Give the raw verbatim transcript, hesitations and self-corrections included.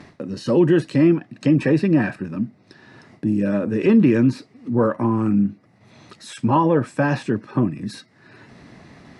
The soldiers came came chasing after them. The uh, the Indians were on smaller, faster ponies,